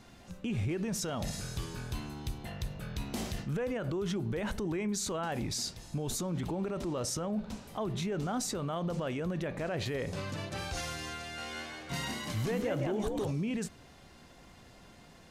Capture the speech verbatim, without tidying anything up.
e redenção. Vereador Gilberto Leme Soares, moção de congratulação ao Dia Nacional da Baiana de Acarajé. Vereador Tomires